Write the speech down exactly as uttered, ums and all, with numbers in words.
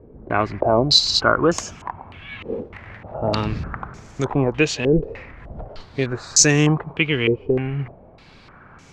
thousand pounds to start with. Um, looking at this end, we have the same configuration.